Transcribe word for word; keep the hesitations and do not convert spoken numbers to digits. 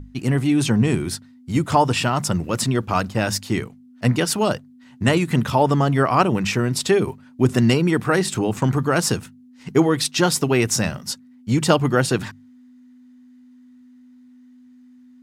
Interviews or news, you call the shots on what's in your podcast queue. And guess what? Now you can call them on your auto insurance too, with the Name Your Price tool from Progressive. It works just the way it sounds. You tell Progressive